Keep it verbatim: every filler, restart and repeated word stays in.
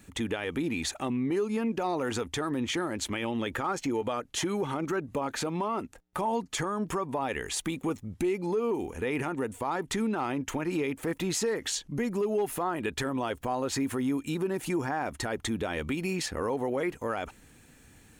to diabetes, a million dollars of term insurance may only cost you about two hundred bucks a month. Call Term Provider. Speak with Big Lou at eight hundred, five two nine, two eight five six. Big Lou will find a term life policy for you even if you have type two diabetes or overweight or have